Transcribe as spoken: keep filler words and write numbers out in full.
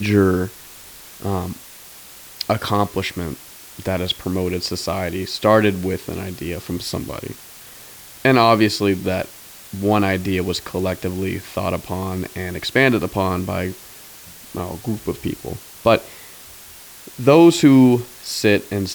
major um, accomplishment that has promoted society started with an idea from somebody. And obviously that one idea was collectively thought upon and expanded upon by well, a group of people. But those who sit and